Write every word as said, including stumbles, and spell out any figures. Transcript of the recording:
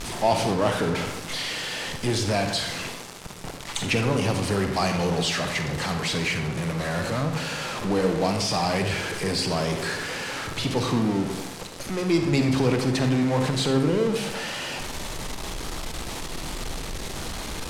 off the record is that we generally have a very bimodal structure in conversation in America, where one side is like people who maybe maybe politically tend to be more conservative,